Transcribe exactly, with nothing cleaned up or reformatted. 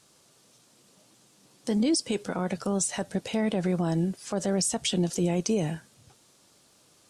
The newspaper articles had prepared everyone for the reception of the idea.